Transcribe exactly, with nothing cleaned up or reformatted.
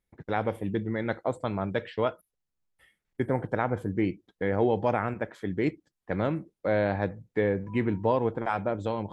ممكن تلعبها في البيت بما انك اصلا ما عندكش وقت. انت ممكن تلعبها في البيت. آه، هو بار عندك في البيت، تمام. آه، هتجيب البار وتلعب بقى بزاويه